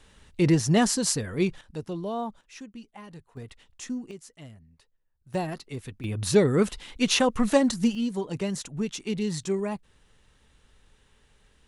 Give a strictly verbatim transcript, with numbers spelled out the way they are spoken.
It is necessary that the law should be adequate to its end, that, if it be observed, it shall prevent the evil against which it is directed.